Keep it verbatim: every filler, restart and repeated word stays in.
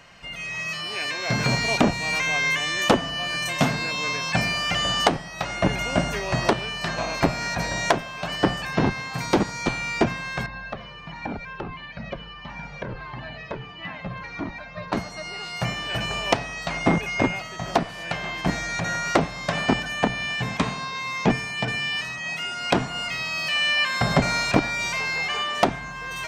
Не, ну как, это просто барабаны, но у них барабаны в том числе были. Они ждут его, ложится барабаны.